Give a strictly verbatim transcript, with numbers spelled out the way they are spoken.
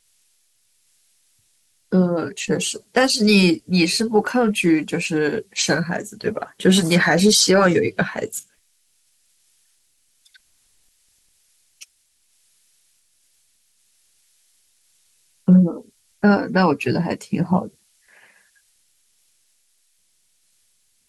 呃，确实，但是你你是不抗拒就是生孩子，对吧？就是你还是希望有一个孩子。嗯，呃，那我觉得还挺好的。